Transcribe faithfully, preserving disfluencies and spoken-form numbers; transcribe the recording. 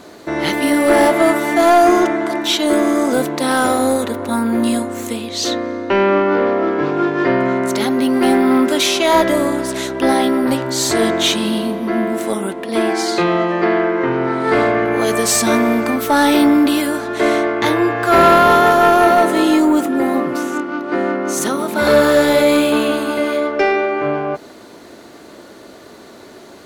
Have you ever felt the chill of doubt upon your face? Standing in the shadows, blindly searching for a place where the sun can find you and cover you with warmth. So have I.